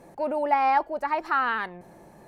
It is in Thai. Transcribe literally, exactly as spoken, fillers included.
กูดูแล้วกูจะให้ผ่าน